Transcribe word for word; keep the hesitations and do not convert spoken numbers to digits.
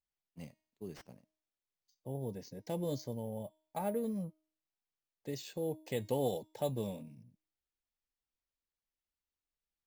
ね、どうですかね。そうですね。多分その、あるんでしょうけど、多分、